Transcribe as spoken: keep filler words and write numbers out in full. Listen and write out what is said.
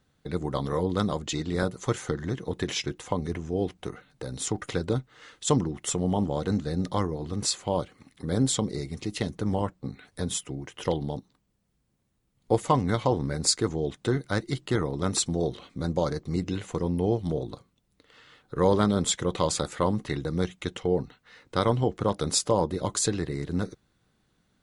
eller hvordan Roland av Gilead forfølger og til slutt fanger Walter, den sortkledde, som lot som om han var en venn av Rolands far, men som egentlig tjente Martin, en stor trollmann. Å fange halvmennesket Walter er ikke Rolands mål, men bare et middel for å nå målet. Roland ønsker å ta seg fram til det mørke tårn, der han håper at den stadig akselererende